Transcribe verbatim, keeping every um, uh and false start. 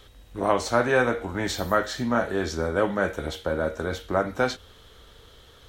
L'alçària de cornisa màxima és de deu metres per a tres plantes.